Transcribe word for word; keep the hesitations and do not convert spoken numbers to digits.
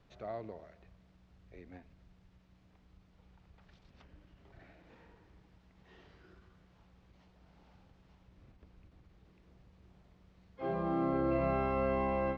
our Lord. Amen.